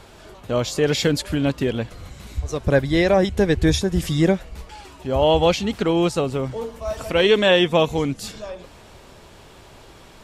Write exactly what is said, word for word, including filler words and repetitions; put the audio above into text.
Ja, es ist ein sehr schönes Gefühl natürlich. Also Premiere heute, wie tust du die feiern? Ja, wahrscheinlich gross. Also ich freue mich einfach und